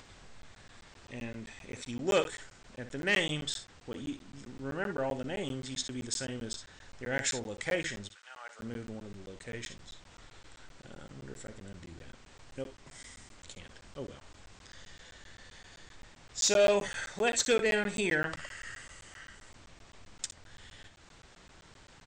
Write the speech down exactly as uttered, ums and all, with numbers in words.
And if you look at the names, what you remember, all the names used to be the same as their actual locations, but now I've removed one of the locations. Uh, I wonder if I can undo that. Nope, can't. Oh well. So let's go down here.